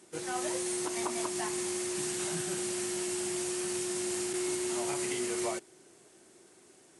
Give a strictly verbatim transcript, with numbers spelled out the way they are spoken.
I'll have to give you the right.